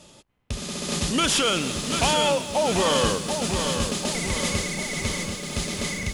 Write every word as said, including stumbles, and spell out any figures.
Mission all over.